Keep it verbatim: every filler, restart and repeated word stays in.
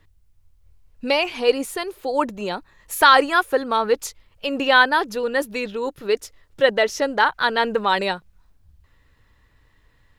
ਮੈਂ Harrison Ford ਦੀਆਂ ਸਾਰੀਆਂ ਫ਼ਿਲਮਾਂ ਵਿੱਚ ਇੰਡੀਆਨਾ ਜੋਨਸ ਦੇ ਰੂਪ ਵਿੱਚ ਪ੍ਰਦਰਸ਼ਨ ਦਾ ਆਨੰਦ ਮਾਣਿਆ।